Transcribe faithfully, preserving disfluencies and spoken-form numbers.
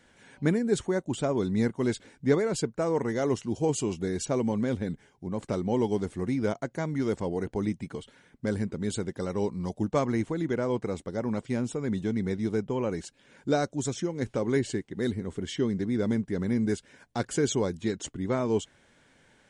Menéndez fue acusado el miércoles de haber aceptado regalos lujosos de Salomon Melgen, un oftalmólogo de Florida, a cambio de favores políticos. Melgen también se declaró no culpable y fue liberado tras pagar una fianza de millón y medio de dólares. La acusación establece que Melgen ofreció indebidamente a Menéndez acceso a jets privados,